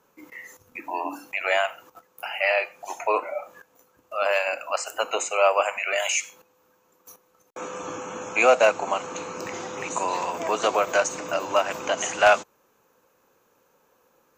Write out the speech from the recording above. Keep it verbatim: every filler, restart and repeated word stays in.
igu miroyan haya grupo wasata dosora wa miroyan riyada kuman igu बहुत जबरदस्त अल्लाह है पता नहीं